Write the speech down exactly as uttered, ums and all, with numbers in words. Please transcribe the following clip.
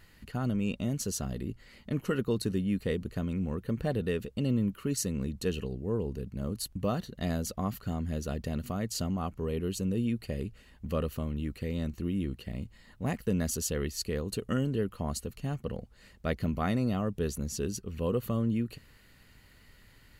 economy and society, and critical to the U K becoming more competitive in an increasingly digital world, it notes. But, as Ofcom has identified, some operators in the U K, Vodafone U K and three U K, lack the necessary scale to earn their cost of capital. By combining our businesses, Vodafone U K